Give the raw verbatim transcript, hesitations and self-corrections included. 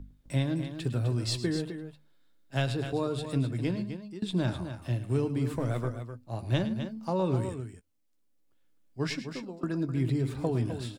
and to the Holy Spirit, as it was in the beginning, is now, and will be forever. Amen. Alleluia. Worship the Lord in the beauty of holiness.